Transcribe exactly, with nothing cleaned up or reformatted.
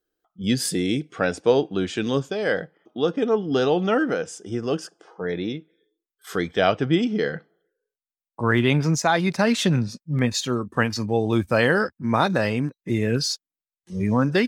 you see Principal Lucien Lothaire looking a little nervous. He looks pretty freaked out to be here. Greetings and salutations, Mister Principal Lothaire. My name is Leland Deacon.